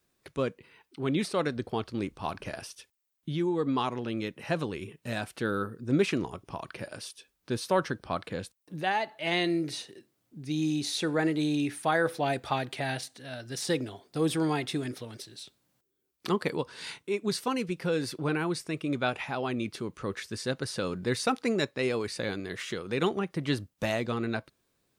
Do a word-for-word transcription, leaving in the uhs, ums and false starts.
But when you started the Quantum Leap podcast, you were modeling it heavily after the Mission Log podcast, the Star Trek podcast. That and the Serenity Firefly podcast, uh, The Signal. Those were my two influences. Okay, well, it was funny because when I was thinking about how I need to approach this episode, there's something that they always say on their show. They don't like to just bag on an episode.